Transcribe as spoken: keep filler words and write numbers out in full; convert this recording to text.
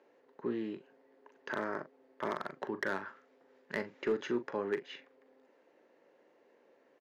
Kuih Tapak Kuda and Teochew Porridge.